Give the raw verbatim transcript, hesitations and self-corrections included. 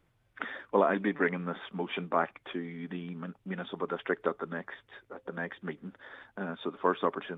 Well, I'll be bringing this motion back to the municipal district at the next at the next meeting. Uh, so the first opportunity